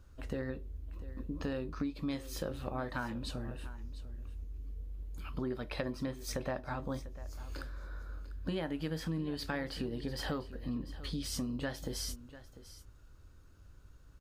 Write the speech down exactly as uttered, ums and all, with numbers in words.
They're the Greek myths of our time, sort of. I believe like Kevin Smith said that probably. But yeah, they give us something to aspire to. They give us hope and peace and justice.